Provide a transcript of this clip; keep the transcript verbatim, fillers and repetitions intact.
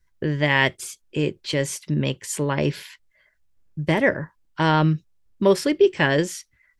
that it just makes life better. Um, mostly because